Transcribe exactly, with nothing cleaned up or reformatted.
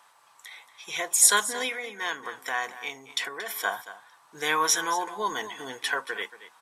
He had suddenly remembered that in Taritha there was an old woman who interpreted